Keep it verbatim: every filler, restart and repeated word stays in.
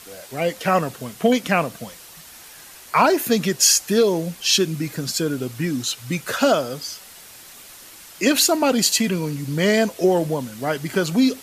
that, right? Counterpoint, point, counterpoint. I think it still shouldn't be considered abuse because if somebody's cheating on you, man or woman, right? Because we